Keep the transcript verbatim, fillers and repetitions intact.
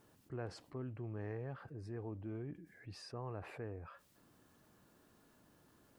Place Paul Doumer, zéro deux, huit cents La Fère